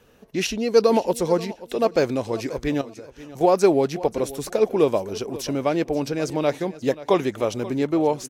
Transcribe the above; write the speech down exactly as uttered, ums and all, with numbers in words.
Jeśli nie wiadomo o co chodzi, to na pewno chodzi o pieniądze. Władze Łodzi po prostu skalkulowały, że utrzymywanie połączenia z Monachium, jakkolwiek ważne by nie było,